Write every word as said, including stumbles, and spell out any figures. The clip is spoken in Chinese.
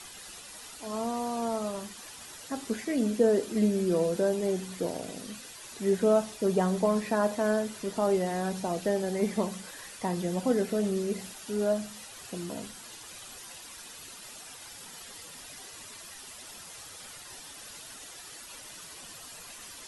哦，它不是一个旅游的那种，比如说有阳光、沙滩、葡萄园啊、小镇的那种感觉吗？或者说尼斯什么？